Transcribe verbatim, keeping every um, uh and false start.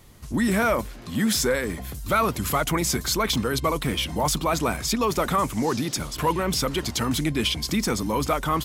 We help, you save. Valid through five twenty-six. Selection varies by location. While supplies last. See Lowe's dot com for more details. Programs subject to terms and conditions. Details at Lowe's dot com.